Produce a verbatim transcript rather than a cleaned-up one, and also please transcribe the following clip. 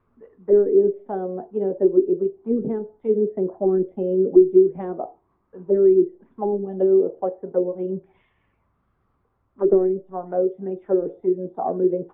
there is some, you know, so we, we do have students in quarantine. We do have a very small window of flexibility regarding some remote to make sure our students are moving